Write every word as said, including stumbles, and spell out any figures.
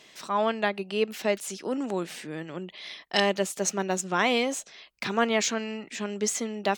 Frauen da gegebenenfalls sich unwohl fühlen. Und äh, dass, dass man das weiß, kann man ja schon, schon ein bisschen dafür